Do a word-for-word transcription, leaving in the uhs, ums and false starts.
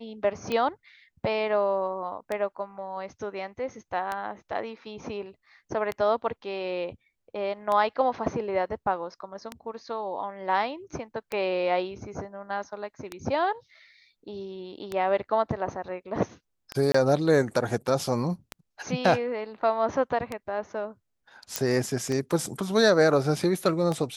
inversión, pero, pero como estudiantes está, está difícil, sobre todo porque eh, no hay como facilidad de pagos. Como es un curso online, siento que ahí sí es en una sola exhibición y, y a ver cómo te las arreglas. Sí, a darle el tarjetazo, ¿no? Sí, el famoso tarjetazo. Sí, sí, sí. Pues, pues voy a ver, o sea, sí he visto algunas opciones.